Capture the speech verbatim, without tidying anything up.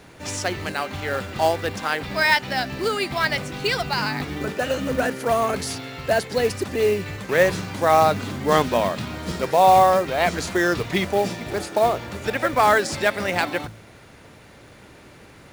Excitement out here all the time. We're at the Blue Iguana Tequila Bar. But better than the Red Frogs. Best place to be. Red Frog Rum Bar. The bar, the atmosphere, the people, it's fun. The different bars definitely have different